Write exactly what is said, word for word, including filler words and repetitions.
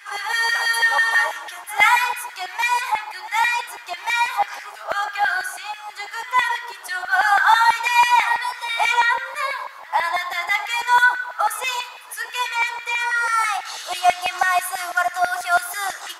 売上枚数割る投票数イ